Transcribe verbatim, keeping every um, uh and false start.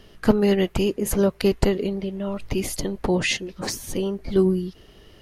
The community is located in the northeastern portion of Saint Louis.